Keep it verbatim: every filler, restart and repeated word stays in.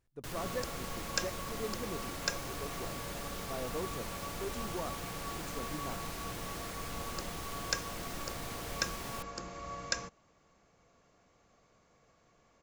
The project was rejected in committee with a vote by a vote of thirty-one to twenty-nine.